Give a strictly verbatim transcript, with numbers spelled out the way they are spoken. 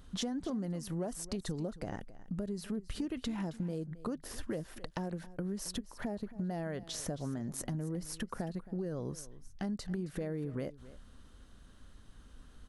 Gentleman is rusty to look at, but is reputed to have made good thrift out of aristocratic marriage settlements and aristocratic wills, and to be very rich.